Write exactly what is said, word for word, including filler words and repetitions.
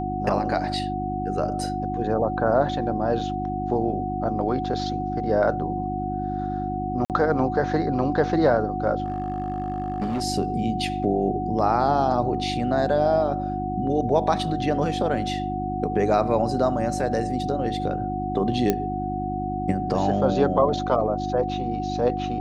Relacarte, exato. Depois de Relacarte, ainda mais for à noite, assim, feriado. Nunca, nunca, é feri... nunca é feriado, no caso. Isso, e tipo, lá a rotina era uma boa parte do dia no restaurante. Eu pegava onze da manhã, saia dez e vinte da noite, cara. Todo dia. Então... Você fazia qual escala? sete, sete